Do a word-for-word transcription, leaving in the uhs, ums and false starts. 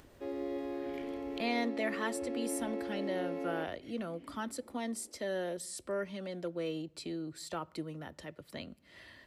And there has to be some kind of, uh, you know, consequence to spur him in the way to stop doing that type of thing.